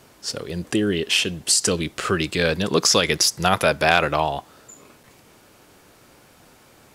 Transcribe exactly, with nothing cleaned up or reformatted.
So in theory, it should still be pretty good. And it looks like it's not that bad at all.